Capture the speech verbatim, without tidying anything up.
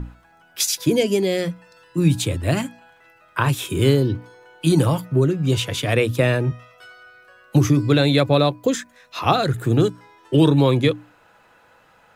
kichkinagina uychada ahil, inoq bo'lib yashashar ekan. Mushuk bilan yapaloq qush har kuni o'rmonga